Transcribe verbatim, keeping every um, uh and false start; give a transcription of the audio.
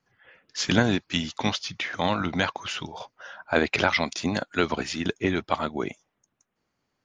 C'est l'un des pays constituant le Mercosur, avec l'Argentine, le Brésil et le Paraguay.